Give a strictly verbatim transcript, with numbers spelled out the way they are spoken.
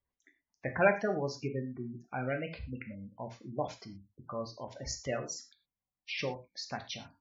The character was given the ironic nickname of Lofty because of Estelle's short stature.